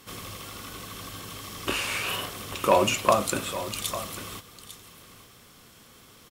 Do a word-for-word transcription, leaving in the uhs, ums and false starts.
God, just pop this. God, just pop this.